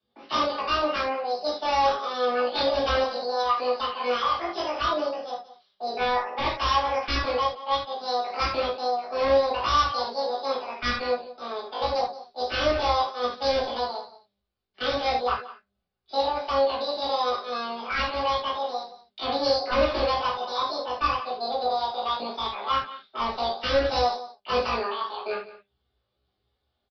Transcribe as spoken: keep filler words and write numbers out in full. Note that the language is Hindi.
पहले पता नहीं था उन्हें किस मतलब ट्रेनिंग में जाने के लिए आपने क्या करना है, कुछ तो था नहीं कुछ। ये जो दोस्त है वो जो साथ में बैठते थे जो क्लास में थे उन्होंने बताया कि ये देते हैं चलो साथ में चलेंगे। ये साइंस स्ट्रीम में चले गए, साइंस ले लिया। फिर उस टाइम कभी फिर आर्ट में बैठ जाते थे, कभी कॉमर्स में बैठ जाते थे, ऐसे ही चलता रहा। फिर धीरे धीरे ऐसे लाइफ में सेट हो गया, फिर साइंस से कंसर्न हो गया फिर अपना।